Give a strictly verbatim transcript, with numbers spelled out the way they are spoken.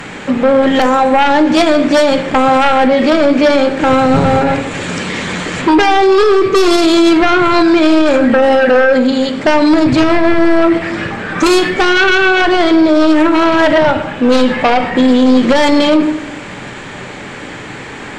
बुलावा जय जयकार जय जयकार, बलि देवा में बड़ो ही कमजोर, धिकार निहार में पापी गण